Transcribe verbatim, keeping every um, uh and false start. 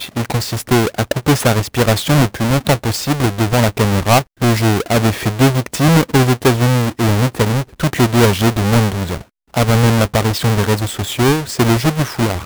Il consistait à couper sa respiration le plus longtemps possible devant la caméra. Le jeu avait fait deux victimes aux États-Unis et en Italie, toutes les deux âgées de moins de douze ans. Avant même l'apparition des réseaux sociaux, c'est le jeu du foulard